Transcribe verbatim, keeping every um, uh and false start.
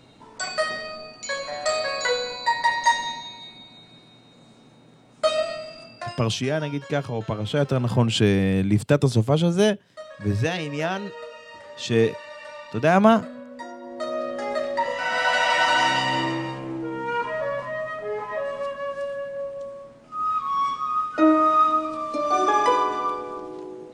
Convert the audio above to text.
פרשייה נגיד ככה, או פרשה יותר נכון, שליפתה את הסופש הזה, וזה העניין ש... אתה יודע מה?